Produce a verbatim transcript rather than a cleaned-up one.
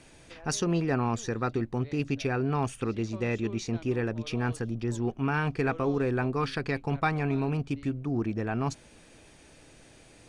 Assomigliano, ha osservato il pontefice, al nostro desiderio di sentire la vicinanza di Gesù, ma anche la paura e l'angoscia che accompagnano i momenti più duri della nostra